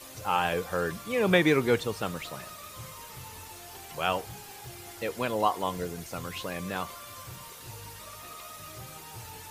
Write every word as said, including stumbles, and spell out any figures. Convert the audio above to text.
I heard, you know, maybe it'll go till SummerSlam. Well, it went a lot longer than SummerSlam. Now,